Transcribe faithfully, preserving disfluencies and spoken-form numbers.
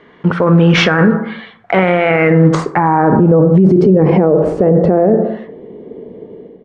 information, and um, you know, visiting a health center